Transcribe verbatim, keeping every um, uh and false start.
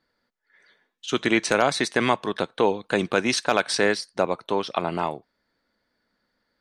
S'utilitzarà sistema protector que impedisca l'accés de vectors a la nau.